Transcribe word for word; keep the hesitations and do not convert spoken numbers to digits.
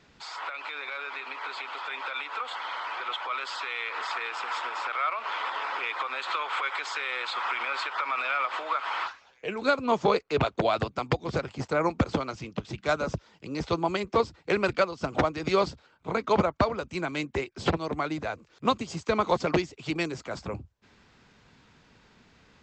Tanques de gas de diez mil trescientos treinta litros, de los cuales se, se, se, se cerraron. Eh, con esto fue que se suprimió de cierta manera la fuga. El lugar no fue evacuado, tampoco se registraron personas intoxicadas. En estos momentos, el mercado San Juan de Dios recobra paulatinamente su normalidad. Notisistema, José Luis Jiménez Castro.